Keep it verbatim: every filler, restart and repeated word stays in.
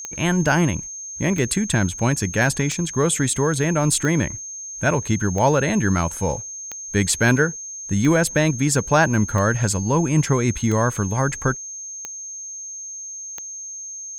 and dining. And get two times points at gas stations, grocery stores, and on streaming. That'll keep your wallet and your mouth full. Big spender? The U S Bank Visa Platinum Card has a low intro A P R for large purchases.